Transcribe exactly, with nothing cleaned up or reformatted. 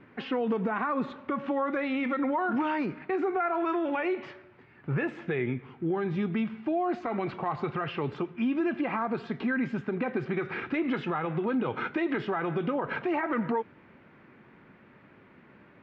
threshold of the house before they even work. Right. Isn't that a little late? This thing warns you before someone's crossed the threshold. So even if you have a security system, get this, because they've just rattled the window, they've just rattled the door, they haven't broken